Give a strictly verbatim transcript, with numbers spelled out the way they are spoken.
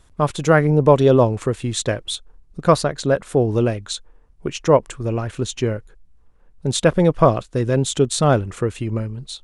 After dragging the body along for a few steps, the Cossacks let fall the legs, which dropped with a lifeless jerk, and stepping apart they then stood silent for a few moments.